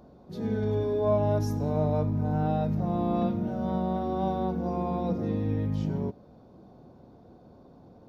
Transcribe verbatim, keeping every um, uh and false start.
To us the path of knowledge.